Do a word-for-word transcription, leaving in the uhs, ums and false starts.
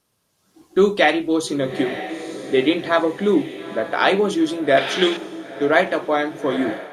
Two Caribous in a queue. They didn't have a clue that I was using their slew to write a poem for you.